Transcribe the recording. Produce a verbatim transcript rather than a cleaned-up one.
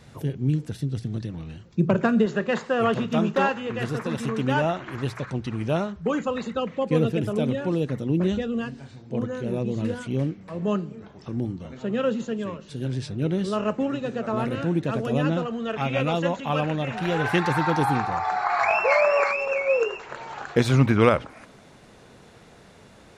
mil trescientos cincuenta y nueve. I per tant, des d'aquesta legitimitat i aquesta continuïtat, y de esta continuidad, vull felicitar al poble de Catalunya, pueblo de Cataluña perquè ha donat porque ha dado una lección al món. Al mundo. Señoras y señores, señores y señores, la República Catalana, la República Catalana ha, ha ganado a la monarquía del ciento cincuenta y cinco. Ese es un titular.